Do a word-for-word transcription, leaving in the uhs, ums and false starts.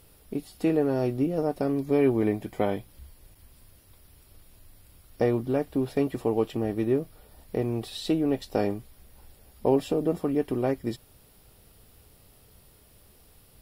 it's still an idea that I'm very willing to try. I would like to thank you for watching my video and see you next time. Also, don't forget to like this